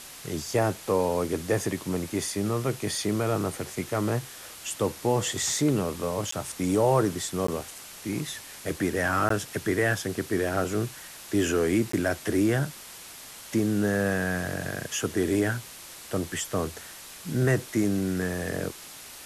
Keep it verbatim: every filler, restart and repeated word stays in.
για, το, για την δεύτερη Οικουμενική Σύνοδο και σήμερα αναφερθήκαμε στο πώς η Σύνοδος αυτή, η όρη της Συνόδου αυτής επηρέασαν και επηρεάζουν τη ζωή, τη λατρεία, την ε, σωτηρία των πιστών. Με την ε,